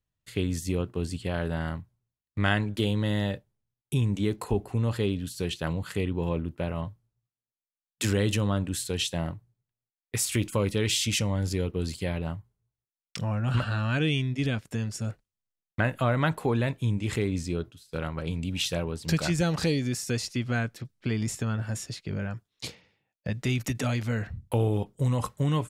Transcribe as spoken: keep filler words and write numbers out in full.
خیلی زیاد بازی کردم. من گیم ایندی کوکون رو خیلی دوست داشتم، اون خیلی باحال بود برام. درج رو من دوست داشتم. استریت فایتر شش رو من زیاد بازی کردم. آره همه رو ایندی رفته امسال. من آره من کلا ایندی خیلی زیاد دوست دارم و ایندی بیشتر بازی میکنم. تو چیزم خیلی دوست داشتی و تو پلیلیست من هستش که برم. دیو د دایور. او اونو اونو